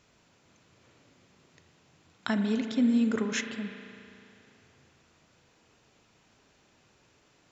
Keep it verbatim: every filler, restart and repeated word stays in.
амелькины игрушки